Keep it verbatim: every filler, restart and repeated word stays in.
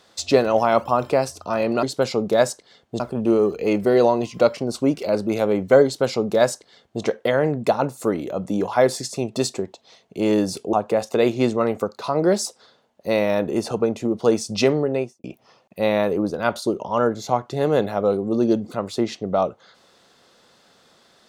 Gen Ohio podcast. I am not a special guest. I'm not going to do a very long introduction this week as we have a very special guest. Mister Aaron Godfrey of the Ohio sixteenth District is our guest today. He is running for Congress and is hoping to replace Jim Renacci. And it was an absolute honor to talk to him and have a really good conversation about